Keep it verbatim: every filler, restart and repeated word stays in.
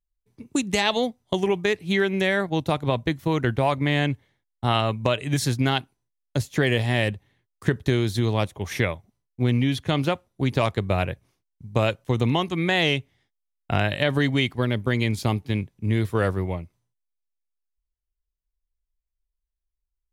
we dabble a little bit here and there. We'll talk about Bigfoot or Dogman, uh, but this is not a straight-ahead cryptozoological show. When news comes up, we talk about it. But for the month of May, uh, every week we're going to bring in something new for everyone.